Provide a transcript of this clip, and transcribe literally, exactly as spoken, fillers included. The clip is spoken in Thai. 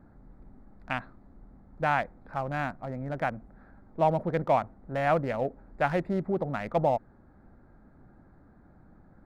อ่ะได้คราวหน้าเอาอย่างนี้แล้วกันลองมาคุยกันก่อนแล้วเดี๋ยวจะให้พี่พูดตรงไหนก็บอก